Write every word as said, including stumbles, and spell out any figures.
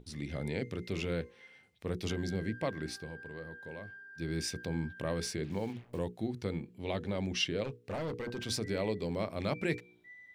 zlyhanie, pretože, pretože my sme vypadli z toho prvého kola. V deväťdesiatom práve siedmom roku ten vlak nám ušiel práve preto, čo sa dialo doma a napriek